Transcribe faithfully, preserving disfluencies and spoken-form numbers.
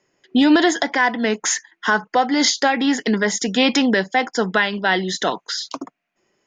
Numerous academics have published studies investigating the effects of buying value stocks.